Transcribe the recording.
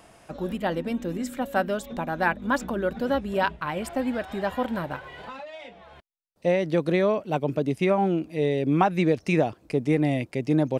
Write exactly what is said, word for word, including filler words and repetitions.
Acudir al evento disfrazados para dar más color todavía a esta divertida jornada. Es, yo creo, la competición eh, más divertida que tiene, que tiene por